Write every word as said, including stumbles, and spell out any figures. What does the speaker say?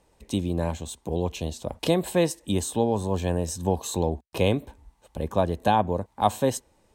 nášho spoločenstva. Campfest je slovo zložené z dvoch slov. Camp, v preklade tábor, a fest,